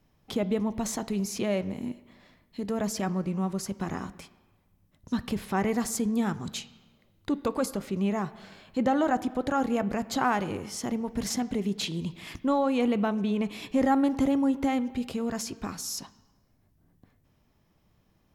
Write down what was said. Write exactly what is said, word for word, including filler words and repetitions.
che abbiamo passato insieme ed ora siamo di nuovo separati. Ma che fare, rassegniamoci. Tutto questo finirà ed allora ti potrò riabbracciare e saremo per sempre vicini, noi e le bambine, e rammenteremo i tempi che ora si passa.